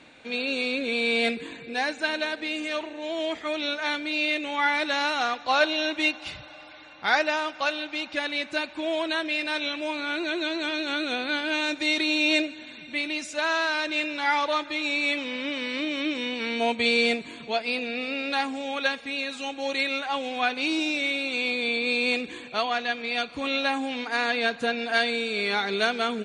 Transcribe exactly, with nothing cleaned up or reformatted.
نزل به الروح الأمين على قلبك على قلبك لتكون من المنذرين بلسان عربي مبين وإنه لفي زبر الأولين أولم يكن لهم آية أن يعلمه